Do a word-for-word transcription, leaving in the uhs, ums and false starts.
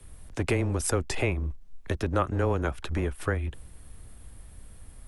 The game was so tame, it did not know enough to be afraid.